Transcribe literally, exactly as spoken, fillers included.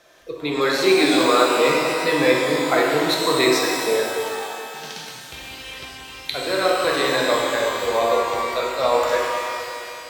अपनी मर्जी की जुबान में अपने मेन्यू आइटम्स को देख सकते हैं। अगर आपका जेन अकाउंट है तो आप तब का आउट है,